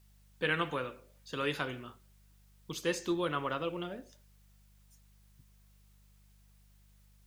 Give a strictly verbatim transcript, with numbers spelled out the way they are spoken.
Pero no puedo, se lo dije a Vilma. ¿Usted estuvo enamorado alguna vez?